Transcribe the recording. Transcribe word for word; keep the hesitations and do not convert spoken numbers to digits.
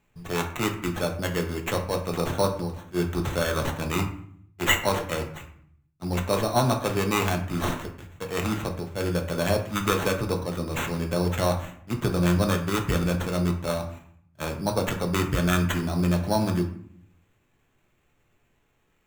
képített megező csapat, azaz hat-nyolc fő tud fejleszteni, és az egy. Na most az, annak azért néhány tíz hívható felülete lehet, így ezzel tudok azonosulni, de hogyha, mit tudom én, van egy bé pé em rendszer, amit a, maga csak a bé pé em engine, aminek van mondjuk